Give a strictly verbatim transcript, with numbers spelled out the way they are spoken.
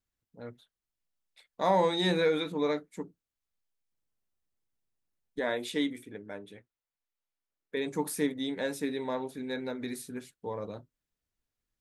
Evet. Ama o yine de özet olarak çok yani şey bir film bence. Benim çok sevdiğim, en sevdiğim Marvel filmlerinden birisidir bu arada.